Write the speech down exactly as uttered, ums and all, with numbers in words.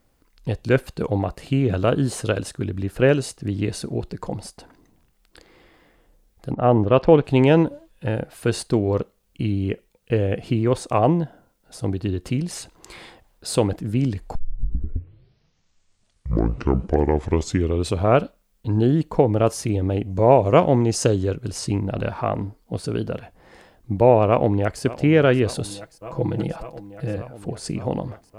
Ett löfte om att hela Israel skulle bli frälst vid Jesu återkomst. Den andra tolkningen eh, förstår i eh, heos an, som betyder tills, som ett villkor. Man kan parafrasera det så här: ni kommer att se mig bara om ni säger välsignade han och så vidare. Bara om ni accepterar Jesus kommer ni att eh, få se honom.